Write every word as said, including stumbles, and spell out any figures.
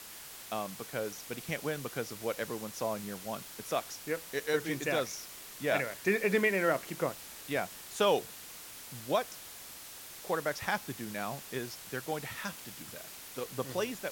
Um, because, but he can't win because of what everyone saw in year one. It sucks. Yep. It, it, it does. Yeah. Anyway, didn't, didn't mean to interrupt. Keep going. Yeah. So, what quarterbacks have to do now is they're going to have to do that. The the mm-hmm. plays that